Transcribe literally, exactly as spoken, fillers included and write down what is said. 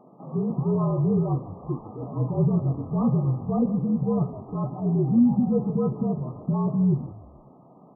Am zweiten Februar gab eine riesige Geburtstagsparty